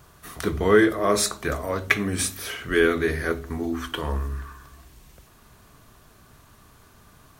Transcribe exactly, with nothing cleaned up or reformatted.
The boy asked the alchemist where they had moved on.